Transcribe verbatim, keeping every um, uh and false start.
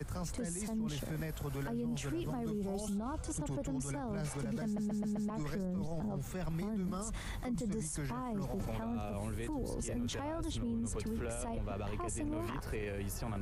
être installé sur les fenêtres de l'agence de la Banque de France, tout autour de la place de la Bastille. Les restaurants vont fermer demain, comme celui que j'ai Florent. On va enlever tout ce qui est à nos terrasses, nos, nos pots de fleurs, on va barricader nos vitres et euh, ici on a